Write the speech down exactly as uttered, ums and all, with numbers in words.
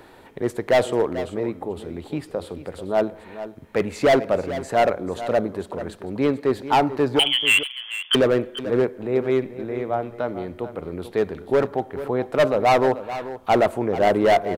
En este caso, los médicos legistas son personal pericial para realizar los trámites correspondientes antes de el levantamiento, perdón usted, del cuerpo que fue trasladado a la funeraria.